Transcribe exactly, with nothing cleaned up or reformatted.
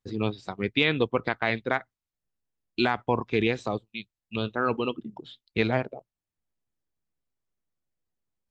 si nos está metiendo, porque acá entra la porquería de Estados Unidos, no entran los buenos gringos, y es la verdad.